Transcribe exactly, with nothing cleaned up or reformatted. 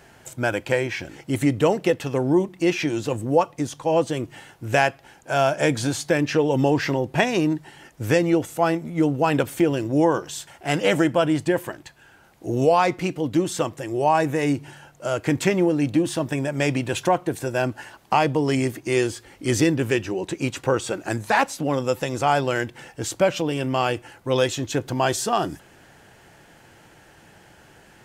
medication. If you don't get to the root issues of what is causing that uh, existential emotional pain, then you'll find you'll wind up feeling worse. And everybody's different. Why people do something, why they uh, continually do something that may be destructive to them, I believe is is individual to each person. And that's one of the things I learned, especially in my relationship to my son.